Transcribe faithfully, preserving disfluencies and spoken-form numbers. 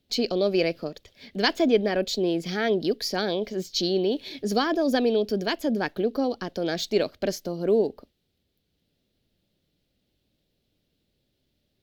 či o nový rekord. dvadsaťjedenročný Zhang Yuxiang z Číny zvládol za minútu dvadsaťdva kľukov, a to na štyroch prstoch rúk.